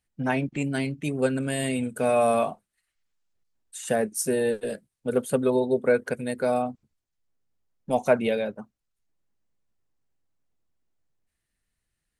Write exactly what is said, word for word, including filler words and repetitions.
Nineteen ninety one में इनका शायद से मतलब सब लोगों को प्रयोग करने का मौका दिया गया था।